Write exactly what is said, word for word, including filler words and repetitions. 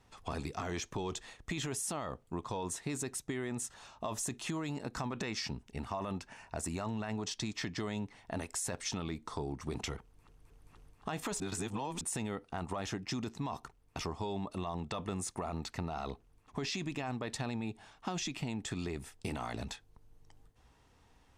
while the Irish poet Peter Sirr recalls his experience of securing accommodation in Holland as a young language teacher during an exceptionally cold winter. I first visited singer and writer Judith Mock at her home along Dublin's Grand Canal, where she began by telling me how she came to live in Ireland.